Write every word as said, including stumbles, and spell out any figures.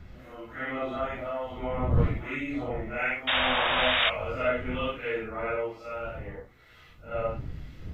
Grandma's house, one of these on back. It's actually located right on the side here. Uh,